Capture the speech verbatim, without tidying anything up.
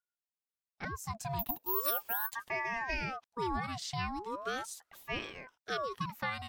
Also, to make it easier for you to figure it out, we want to share with you this fair, and you can find it